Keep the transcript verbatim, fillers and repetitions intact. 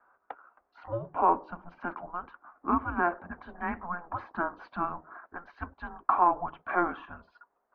Small parts of the settlement overlap into neighboring Wistandstow and Sibden Carwood parishes.